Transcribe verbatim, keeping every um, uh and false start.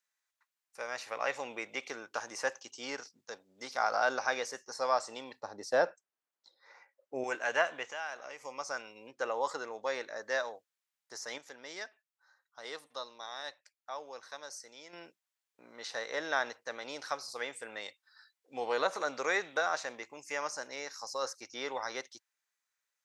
فماشي، فالآيفون بيدّيك التحديثات كتير، أنت بيدّيك على الأقل حاجة ست، سبع سنين من التحديثات. والأداء بتاع الآيفون مثلًا أنت لو واخد الموبايل أداؤه تسعين في المِيّة هيفضل معاك أول خمس سنين مش هيقل عن التمانين، خمسة وسبعين في المِيّة. موبايلات الأندرويد بقى عشان بيكون فيها مثلًا إيه، خصائص كتير وحاجات كت